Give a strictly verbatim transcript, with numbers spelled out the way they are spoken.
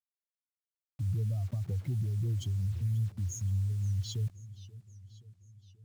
Ìjọba àpapọ̀ kéde ọjọ́ ìṣẹ́gun fún A P C lẹ́nu iṣẹ́.